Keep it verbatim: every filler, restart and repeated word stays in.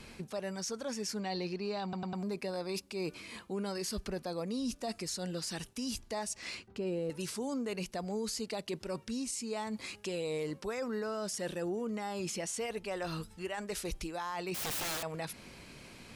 Para nosotros es una alegría de cada vez que uno de esos protagonistas, que son los artistas que difunden esta música, que propician que el pueblo se reúna y se acerque a los grandes festivales, una